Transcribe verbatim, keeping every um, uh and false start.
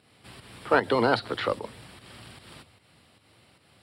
Frank, don't ask for trouble.